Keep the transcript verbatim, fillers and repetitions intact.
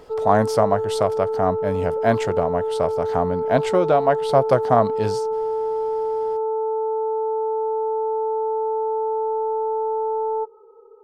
appliance dot microsoft dot com, and you have entra dot microsoft dot com. And entra dot microsoft dot com is